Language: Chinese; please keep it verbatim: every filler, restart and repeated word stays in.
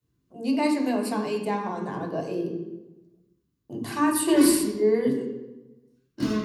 你应该是没有上 A 加，好像拿了个 A。嗯他确实